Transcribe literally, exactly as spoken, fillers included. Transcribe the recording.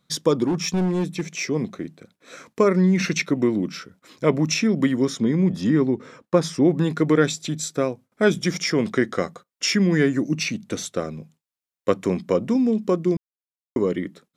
Сподручно мне с девчонкой-то. Парнишечка бы лучше. Обучил бы его своему делу, пособника бы растить стал. А с девчонкой как? Чему я ее учить-то стану? Потом подумал, подумал, говорит.